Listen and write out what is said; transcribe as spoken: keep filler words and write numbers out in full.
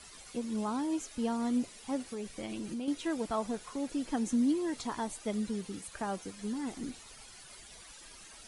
It lies beyond everything. Nature, with all her cruelty, comes nearer to us than do these crowds of men.